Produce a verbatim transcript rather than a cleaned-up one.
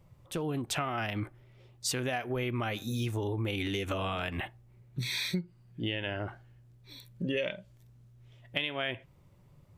in time, so that way my evil may live on. You know. Yeah. Anyway,